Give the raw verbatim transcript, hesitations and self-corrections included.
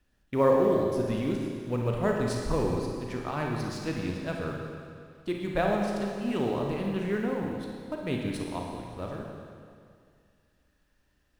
You are old, said the youth. One would hardly suppose that your eye was as steady as ever. Yet you balanced an eel on the end of your nose. What made you so awfully clever?